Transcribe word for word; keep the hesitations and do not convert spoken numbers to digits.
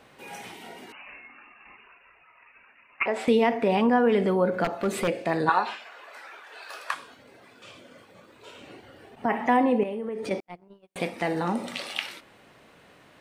கடைசியாக தேங்காய் விழுது ஒரு கப்பு சேர்த்துடலாம். பட்டாணி வேக வச்ச தண்ணியை சேர்த்துடலாம்.